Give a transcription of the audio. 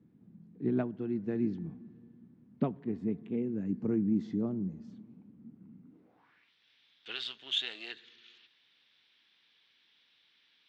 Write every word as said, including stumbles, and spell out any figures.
el autoritarismo, toques de queda y prohibiciones. Por eso puse ayer